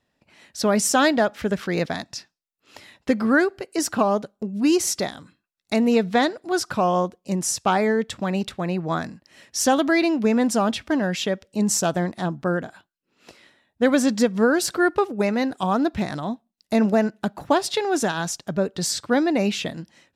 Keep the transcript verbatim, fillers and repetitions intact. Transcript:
So I signed up for the free event. The group is called WeStem, and the event was called Inspire twenty twenty-one, celebrating women's entrepreneurship in Southern Alberta. There was a diverse group of women on the panel, and when a question was asked about discrimination